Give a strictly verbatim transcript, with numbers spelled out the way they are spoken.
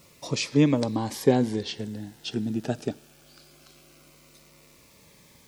חושבים על המעשה הזה של, של מדיטציה.